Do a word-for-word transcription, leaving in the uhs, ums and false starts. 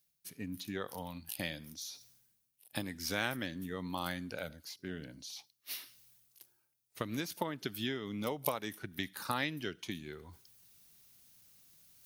into your own hands and examine your mind and experience. From this point of view, nobody could be kinder to you